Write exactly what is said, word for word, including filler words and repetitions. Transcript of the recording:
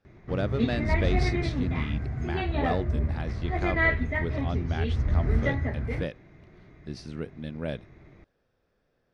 Whatever men's basics you need, Mack Weldon has you covered with unmatched comfort and fit. This is written in red.